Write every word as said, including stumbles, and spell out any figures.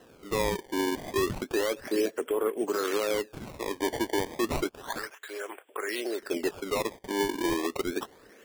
ситуации, которые угрожают в Украине как государству.